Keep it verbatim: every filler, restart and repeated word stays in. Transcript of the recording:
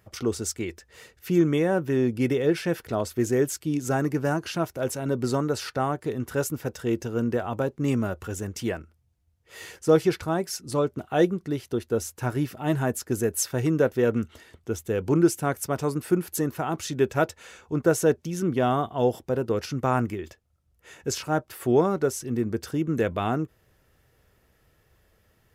Abschlusses geht. Vielmehr will G D L-Chef Klaus Weselski seine Gewerkschaft als eine besonders starke Interessenvertreterin der Arbeitnehmer präsentieren. Solche Streiks sollten eigentlich durch das Tarifeinheitsgesetz verhindert werden, das der Bundestag zweitausendfünfzehn verabschiedet hat und das seit diesem Jahr auch bei der Deutschen Bahn gilt. Es schreibt vor, dass in den Betrieben der Bahn